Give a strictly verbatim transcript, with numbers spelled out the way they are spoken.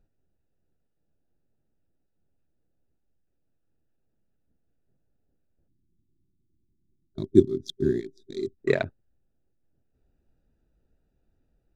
How people experience faith. Yeah.